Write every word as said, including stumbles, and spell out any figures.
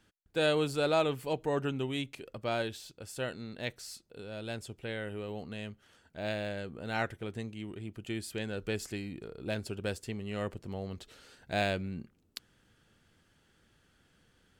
There was a lot of uproar during the week about a certain ex-Leinster uh, player who I won't name. Uh, an article I think he he produced saying that basically uh, Leinster are the best team in Europe at the moment. Um,